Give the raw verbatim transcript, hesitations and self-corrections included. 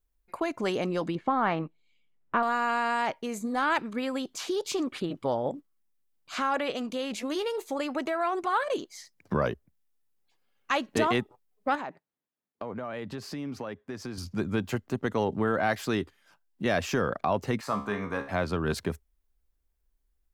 quickly and you'll be fine, uh, is not really teaching people how to engage meaningfully with their own bodies. Right. I don't... It, it, go ahead. Oh, no, it just seems like this is the, the t- typical, we're actually, yeah, sure, I'll take something that has a risk of